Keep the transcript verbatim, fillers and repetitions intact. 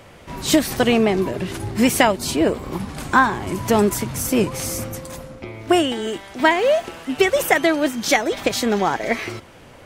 Just remember, without you, I don't exist. Wait, what? Billy said there was jellyfish in the water.